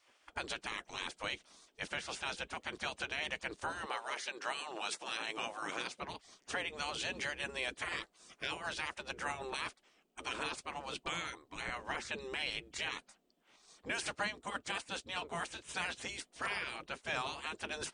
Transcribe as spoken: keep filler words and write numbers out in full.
Weapons attack last week. The official says it took until today to confirm a Russian drone was flying over a hospital, treating those injured in the attack. Hours after the drone left, the hospital was bombed by a Russian-made jet. New Supreme Court Justice Neil Gorsuch says he's proud to fill Antonin